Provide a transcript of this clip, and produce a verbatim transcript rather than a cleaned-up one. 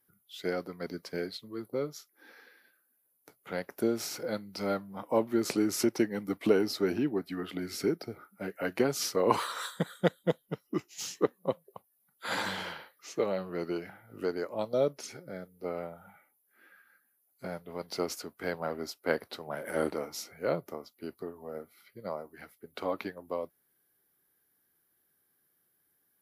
share the meditation with us, the practice, and I'm obviously sitting in the place where he would usually sit. I, I guess so. so. So I'm very, very honored, and uh, and want just to pay my respect to my elders. Yeah, those people who have, you know, we have been talking about